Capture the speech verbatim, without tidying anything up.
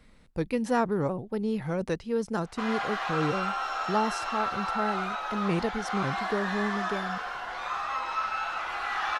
But Genzaburo, when he heard that he was not to meet Okoyo, lost heart entirely and made up his mind to go home again.